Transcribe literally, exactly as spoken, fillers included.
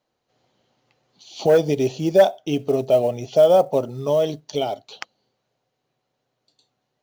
Fue dirigida y protagonizada por Noel Clarke.